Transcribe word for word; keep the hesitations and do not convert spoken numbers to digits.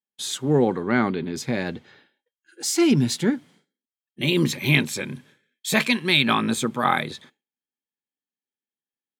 swirled around in his head. "Say, mister." "Name's Hanson. Second mate on the Surprise.